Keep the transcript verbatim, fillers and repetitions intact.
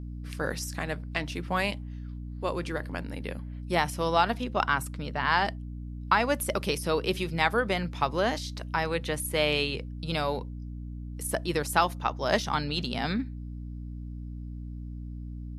first kind of entry point, what would you recommend they do? Yeah, so a lot of people ask me that. I would say, okay, so if you've never been published, I would just say, you know, either self-publish on Medium